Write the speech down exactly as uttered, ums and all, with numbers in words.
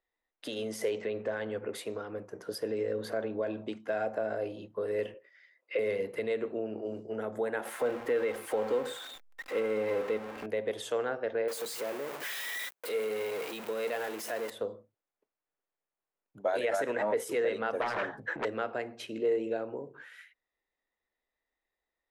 quince y treinta años aproximadamente. Entonces la idea es usar igual Big Data y poder eh, tener un, un, una buena fuente de fotos eh, de, de personas, de redes sociales eh, y poder analizar eso. Vale, y hacer vale, una especie no, de mapa de mapa en Chile, digamos,